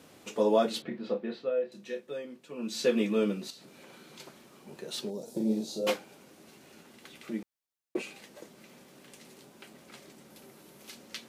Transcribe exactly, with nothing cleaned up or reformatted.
By the way, I just picked this up yesterday. It's a Jet Beam, two hundred seventy lumens. Look how small that thing is. Uh, it's pretty good.